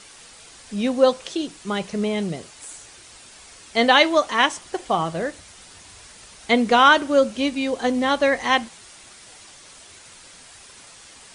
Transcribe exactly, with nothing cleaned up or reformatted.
you will keep my commandments. And I will ask the Father, and God will give you another advocate